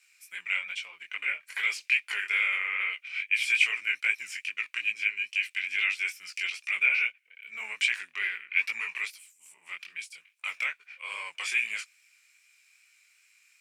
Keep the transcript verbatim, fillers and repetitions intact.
С ноября, начало декабря. Как раз пик, когда и все черные пятницы, киберпонедельники, и впереди рождественские распродажи. Ну, вообще, как бы, это мы просто в, в этом месте. А так, э, последние несколько